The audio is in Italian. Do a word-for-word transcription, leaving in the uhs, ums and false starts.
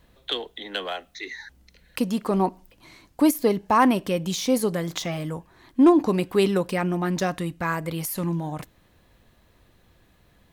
in avanti. Che dicono: questo è il pane che è disceso dal cielo, non come quello che hanno mangiato i padri e sono morti.